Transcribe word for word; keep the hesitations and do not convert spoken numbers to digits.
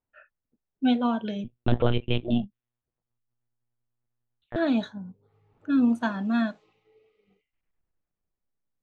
ไม่รอดเลย มันตัวเล็ก ๆ นี่ ใช่ค่ะ น่าสงสารมาก